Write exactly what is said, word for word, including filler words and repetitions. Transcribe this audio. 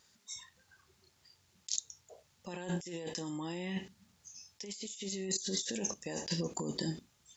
парад девятого мая тысяча девятьсот сорок пятого года